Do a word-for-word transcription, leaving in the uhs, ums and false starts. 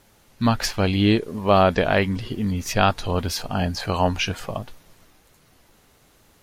Max Valier war der eigentliche Initiator des Vereins für Raumschifffahrt.